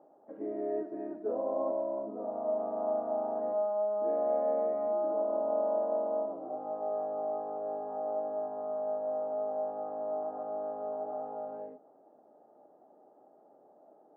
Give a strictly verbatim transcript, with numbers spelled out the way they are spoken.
Kisses don't lie, they lie.